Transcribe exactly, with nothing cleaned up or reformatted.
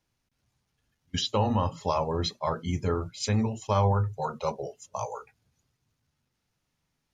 Eustoma flowers are either single-flowered or double-flowered.